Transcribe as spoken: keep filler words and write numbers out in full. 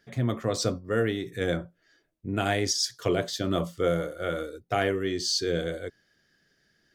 I came across a very uh, nice collection of uh, uh, diaries, uh,